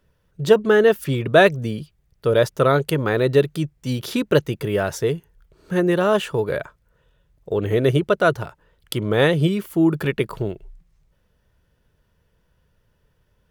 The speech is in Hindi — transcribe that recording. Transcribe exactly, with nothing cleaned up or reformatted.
जब मैंने फ़ीडबैक दी तो रेस्तरां के मैनेजर की तीखी प्रतिक्रिया से मैं निराश हो गया। उन्हें नहीं पता था कि मैं ही फ़ूड क्रिटिक हूँ।